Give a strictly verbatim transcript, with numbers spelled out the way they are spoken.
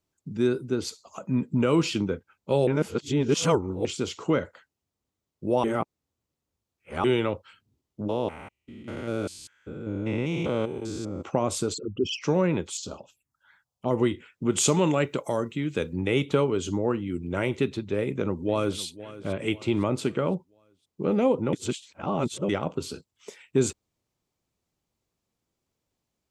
the this notion that, oh, this this is this quick. Why? Yeah. You know, well, uh, process of destroying itself. Are we? Would someone like to argue that NATO is more united today than it was uh, eighteen months ago? Well, no, no, it's just, oh, it's the opposite. Is